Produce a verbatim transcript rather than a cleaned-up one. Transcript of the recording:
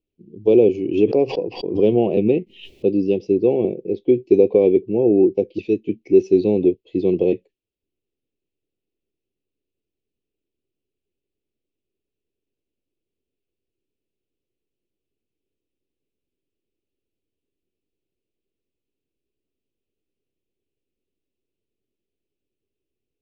Voilà, je j'ai pas fr- fr- vraiment aimé la deuxième saison. Est-ce que tu es d'accord avec moi ou t'as kiffé toutes les saisons de Prison Break?